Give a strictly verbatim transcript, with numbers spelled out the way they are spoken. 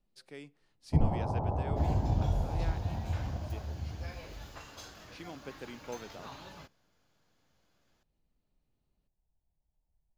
synovia Zebedejovi a dvaja iní z jeho učeníkov. Šimon Peter im povedal: